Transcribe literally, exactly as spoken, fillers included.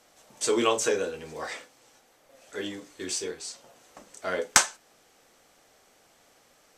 So we don't say that anymore. Are you, you're serious? Alright.